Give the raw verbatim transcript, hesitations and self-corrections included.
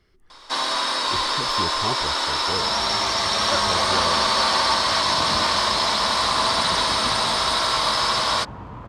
What you accomplished so good.